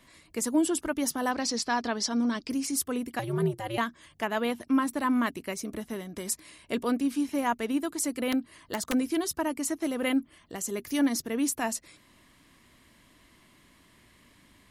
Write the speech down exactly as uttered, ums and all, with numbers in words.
que según sus propias palabras está atravesando una crisis política y humanitaria cada vez más dramática y sin precedentes. El pontífice ha pedido que se creen las condiciones para que se celebren las elecciones previstas.